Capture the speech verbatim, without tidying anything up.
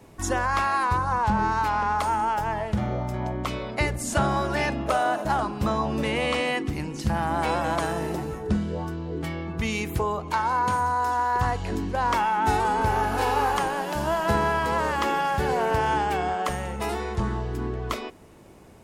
time. It's only but a moment in time before I cry.